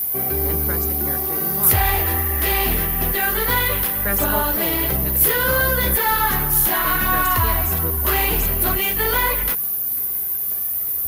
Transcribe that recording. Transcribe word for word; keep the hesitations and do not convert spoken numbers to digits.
and press the character you want. Take me through the night, press OK to the dark side. And press yes to apply the setting.